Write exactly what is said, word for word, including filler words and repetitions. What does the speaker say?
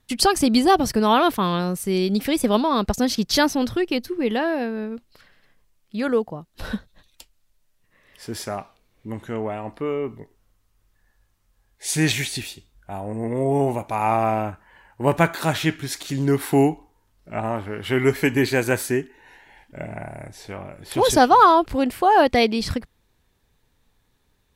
tu te sens que c'est bizarre parce que normalement, enfin, c'est Nick Fury, c'est vraiment un personnage qui tient son truc et tout, et là, euh... YOLO quoi. C'est ça. Donc euh, ouais, un peu bon. C'est justifié. Alors, on, on va pas, on va pas cracher plus qu'il ne faut. Hein, je, je le fais déjà assez. Euh, sur, sur oh, ça film. va. Hein, pour une fois, t'as des trucs